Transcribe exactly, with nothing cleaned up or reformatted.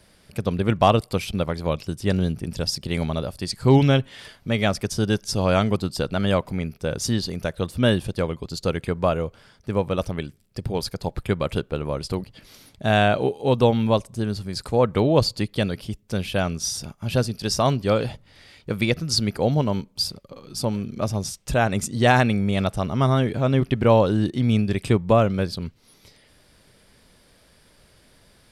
om det är väl Bartosz som det faktiskt varit lite genuint intresse kring om man hade haft diskussioner. Men ganska tidigt så har han gått ut och sagt att nej, men jag kommer inte, Sirius är inte aktuellt för mig för att jag vill gå till större klubbar, och det var väl att han vill till polska toppklubbar typ, eller vad det stod. Eh, och, och de alternativen som finns kvar då, så tycker jag ändå Kitten känns, han känns intressant. Jag, jag vet inte så mycket om honom som alltså hans träningsgärning, men att han, men han, han har gjort det bra i, i mindre klubbar med liksom